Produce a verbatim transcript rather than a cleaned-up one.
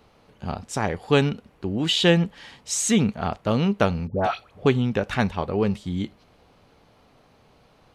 啊、再婚、独身、性啊等等的婚姻的探讨的问题。